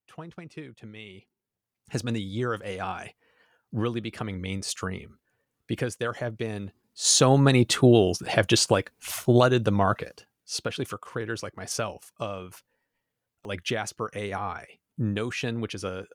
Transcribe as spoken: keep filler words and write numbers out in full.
twenty twenty-two to me has been the year of A I really becoming mainstream, because there have been so many tools that have just like flooded the market, especially for creators like myself, of like Jasper A I, Notion, which is a,